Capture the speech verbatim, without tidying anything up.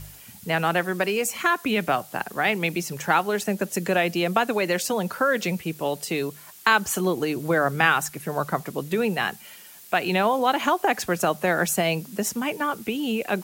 Now, not everybody is happy about that, right? Maybe some travelers think that's a good idea. And by the way, they're still encouraging people to absolutely wear a mask if you're more comfortable doing that. But, you know, a lot of health experts out there are saying this might not be a